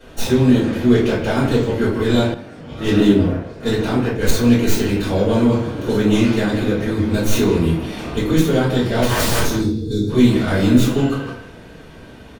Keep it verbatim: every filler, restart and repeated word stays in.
Più eclatante è proprio quella delle, delle tante persone che si ritrovano provenienti anche da più nazioni, e questo è anche il caso qui a Innsbruck,